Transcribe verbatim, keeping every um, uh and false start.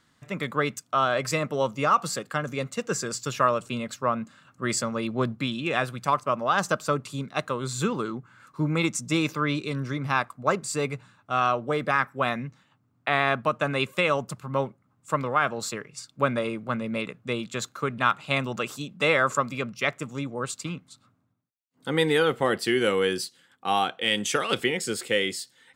I think a great uh, example of the opposite, kind of the antithesis to Charlotte Phoenix run recently, would be, as we talked about in the last episode, Team Echo Zulu, who made it to day three in DreamHack Leipzig uh, way back when, uh, but then they failed to promote from the Rivals series when they when they made it. They just could not handle the heat there from the objectively worst teams. I mean, the other part too, though, is uh, in Charlotte Phoenix's case,